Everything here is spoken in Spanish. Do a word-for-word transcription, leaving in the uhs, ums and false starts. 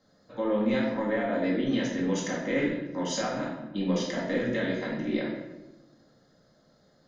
Colonia rodeada de viñas de moscatel Posada y moscatel de Alejandría.